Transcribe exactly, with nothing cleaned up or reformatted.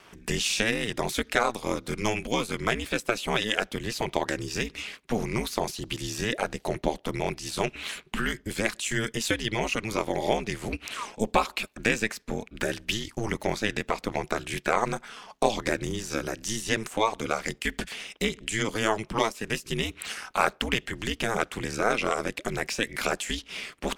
déchets et dans ce cadre, de nombreuses manifestations et ateliers sont organisés pour nous sensibiliser à des comportements, disons, plus vertueux. Et ce dimanche, nous avons rendez-vous au Parc des Expos d'Albi où le conseil départemental du Tarn organise la dixième foire de la récup et du réemploi. C'est destiné à tous les publics, hein, à tous les âges, avec un accès gratuit pour